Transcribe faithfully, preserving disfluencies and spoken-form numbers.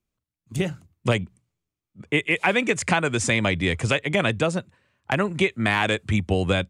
Yeah. Like, it, it, I think it's kind of the same idea because, I, again, it doesn't – I don't get mad at people that